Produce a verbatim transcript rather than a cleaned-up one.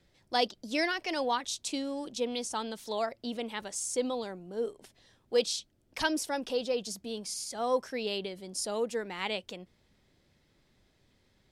Like, you're not going to watch two gymnasts on the floor even have a similar move, which comes from K J just being so creative and so dramatic. And